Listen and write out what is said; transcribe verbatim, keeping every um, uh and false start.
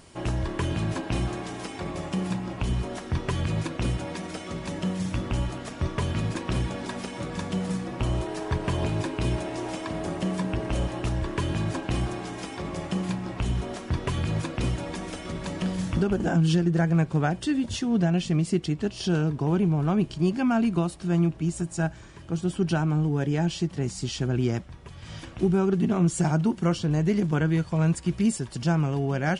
Dobar dan, želi Dragana Kovačević. U današnjoj emisiji Čitač govorimo o novim knjigama, ali i gostovanju pisaca kao što su Džamal Uarijaš i Tracy Chevalier. U Beogradu i Novom Sadu prošle nedelje boravio holandski pisac Džamal Uarijaš